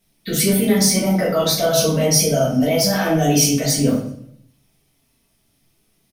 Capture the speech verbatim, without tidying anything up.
Dotació financera en què consta la solvència de l'empresa en la licitació.